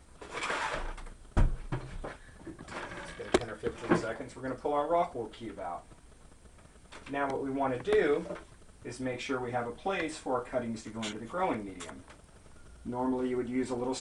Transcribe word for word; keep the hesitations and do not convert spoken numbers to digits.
ten or fifteen seconds. We're going to pull our Rockwool cube out. Now what we want to do is make sure we have a place for our cuttings to go into the growing medium. Normally you would use a little